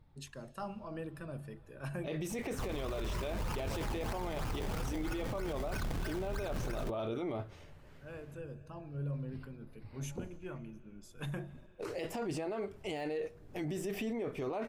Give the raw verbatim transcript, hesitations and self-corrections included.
çıkar. Tam Amerikan efekti. E bizi kıskanıyorlar işte. Gerçekte yapamıyor. Bizim gibi yapamıyorlar. Kimler de yapsınlar bari, değil mi? Evet evet, tam böyle Amerikan efekti. Hoşuma gidiyor ama izlemesi. E tabi canım, yani bizi film yapıyorlar.